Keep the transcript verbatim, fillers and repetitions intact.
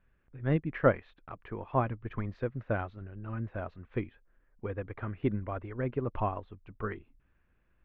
They may be traced up to a height of between seven thousand and nine thousand feet, where they become hidden by the irregular piles of debris.